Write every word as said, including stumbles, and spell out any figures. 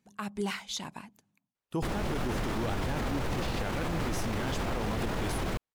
ابله شود. دختر به گفتگو اندر بود که شرری به سینه‌اش برآمد و بسوخت.